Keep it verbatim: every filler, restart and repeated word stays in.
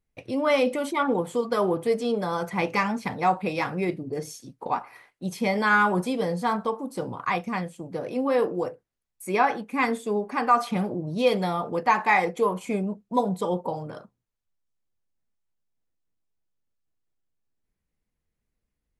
因为就像我说的，我最近呢才刚想要培养阅读的习惯。以前呢，我基本上都不怎么爱看书的，因为我只要一看书，看到前五页呢，我大概就去梦周公了。